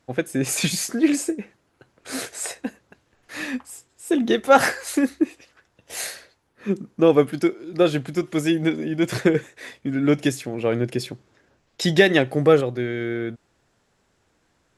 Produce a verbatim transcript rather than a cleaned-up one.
En fait, c'est c'est juste nul, c'est c'est c'est le guépard. Non, on va plutôt. Non, je vais plutôt te poser une, une autre, une autre question, genre une autre question. Qui gagne un combat genre de